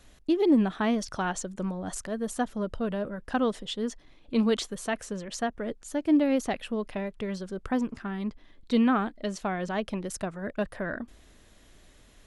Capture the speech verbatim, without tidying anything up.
Even in the highest class of the mollusca, the cephalopoda or cuttlefishes, in which the sexes are separate, secondary sexual characters of the present kind do not, as far as I can discover, occur.